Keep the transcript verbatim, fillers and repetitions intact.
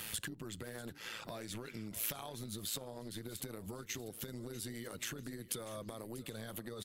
Cooper's band. Uh, he's written thousands of songs. He just did a virtual Thin Lizzy uh, tribute uh, about a week and a half ago.